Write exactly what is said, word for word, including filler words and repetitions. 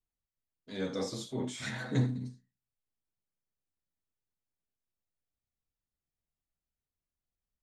Ja, das ist gut.